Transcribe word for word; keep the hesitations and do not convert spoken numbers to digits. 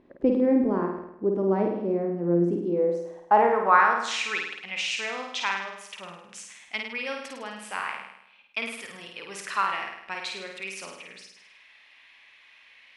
figure in black, with the light hair and the rosy ears, uttered a wild shriek in a shrill child's tones, and reeled to one side. Instantly, it was caught at by two or three soldiers.